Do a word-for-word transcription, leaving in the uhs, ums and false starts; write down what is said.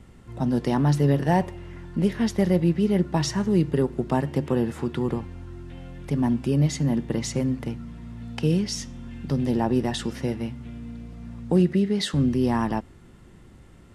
Cuando te amas de verdad, dejas de revivir el pasado y preocuparte por el futuro. Te mantienes en el presente, que es donde la vida sucede. Hoy vives un día a la vez.